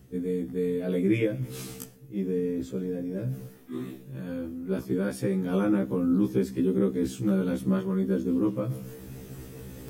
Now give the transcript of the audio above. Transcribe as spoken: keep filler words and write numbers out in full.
de, de alegría y de solidaridad. Eh, la ciudad se engalana con luces que yo creo que es una de las más bonitas de Europa.